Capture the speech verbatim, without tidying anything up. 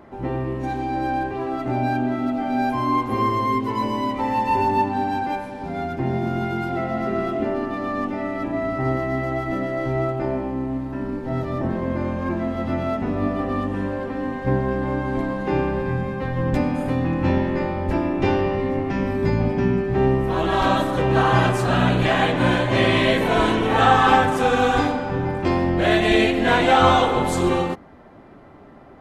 Ben ik naar jou op zoek.